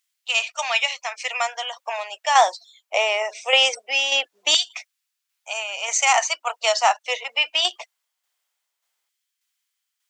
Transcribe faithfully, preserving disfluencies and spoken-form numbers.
que es como ellos están firmando los comunicados. Eh, Frisbee Big, eh, ese así, porque, o sea, Frisbee Big